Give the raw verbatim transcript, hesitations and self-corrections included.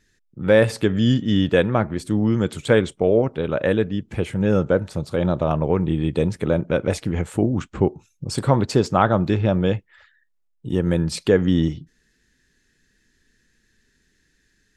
hvad skal vi i Danmark, hvis du er ude med Total Sport, eller alle de passionerede badmintontrænere, der render rundt i det danske land, hvad, hvad skal vi have fokus på? Og så kommer vi til at snakke om det her med, jamen skal vi